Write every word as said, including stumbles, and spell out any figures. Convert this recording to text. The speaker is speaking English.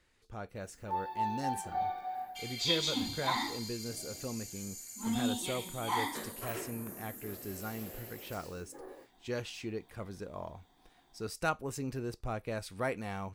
podcast cover, and then some. If you care about the craft and business of filmmaking, from how to sell projects to casting actors, design the perfect shot list, Just Shoot It covers it all. So stop listening to this podcast right now,